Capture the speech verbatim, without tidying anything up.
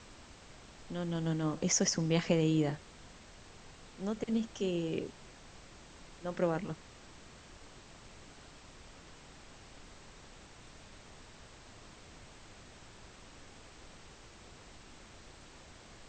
No, no, no, no, eso es un viaje de ida. No tenés que no probarlo.